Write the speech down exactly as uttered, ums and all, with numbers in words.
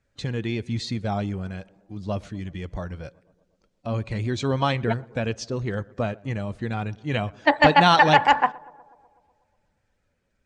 opportunity. If you see value in it, we'd love for you to be a part of it. Oh, okay, here's a reminder yeah. that it's still here, but you know, if you're not, in, you know, but not like